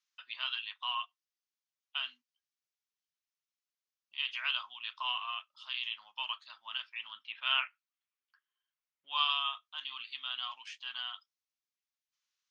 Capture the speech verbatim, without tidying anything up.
في هذا اللقاء أن يجعله لقاء خير وبركة ونفع وانتفاع، وأن يلهمنا رشدنا